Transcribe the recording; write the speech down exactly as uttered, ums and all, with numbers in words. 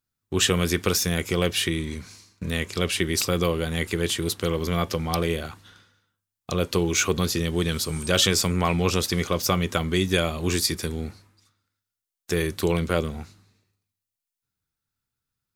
ušiel medzi prsty nejaký lepší, nejaký lepší výsledok a nejaký väčší úspech, lebo sme na to mali. A, ale to už hodnotiť nebudem. Som vďačný, že som mal možnosť s tými chlapcami tam byť a užiť si tú, tú olympiádu.